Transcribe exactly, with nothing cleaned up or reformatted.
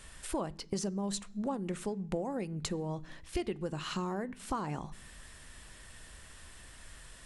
Foot is a most wonderful boring tool fitted with a hard file.